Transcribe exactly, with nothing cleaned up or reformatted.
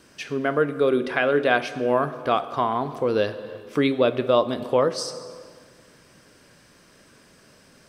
Remember to go to tyler dash moore dot com for the free web development course.